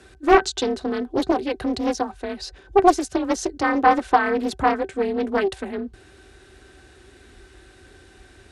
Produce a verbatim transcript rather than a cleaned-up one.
That gentleman was not yet come to his office, but Missus Silver sit down by the fire in his private room and wait for him.